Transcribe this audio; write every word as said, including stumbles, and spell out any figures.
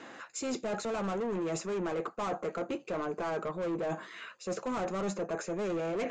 Siis peaks olema Luuljas võimalik paate ka pikemalt aega hoida, sest kohad varustatakse vee ja elektriga